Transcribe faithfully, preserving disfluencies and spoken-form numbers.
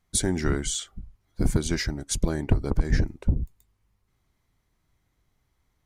"It's injurious," the physician explained to the patient.